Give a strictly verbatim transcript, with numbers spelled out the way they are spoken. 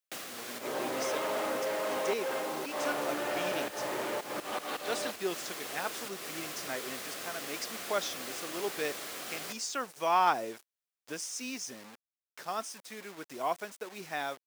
Dave, he took a beating tonight. Justin Fields took an absolute beating tonight, and it just kind of makes me question this a little bit. Can he survive the season constituted with the offense that we have